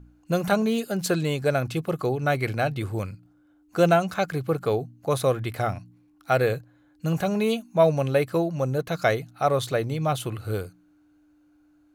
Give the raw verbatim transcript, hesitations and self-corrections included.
नोंथांनि ओनसोलनि गोनांथिफोरखौ नागिरना दिहुन, गोनां खाख्रिफोरखौ गसर दिखां, आरो नोंथांनि मावमोनलाइखौ मोन्नो थाखाय आर'जलाइनि मासुल हो।